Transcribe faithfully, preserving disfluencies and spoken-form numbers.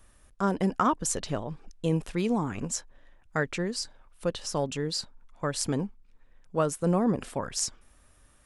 On an opposite hill, in three lines, archers, foot soldiers, horsemen, was the Norman force.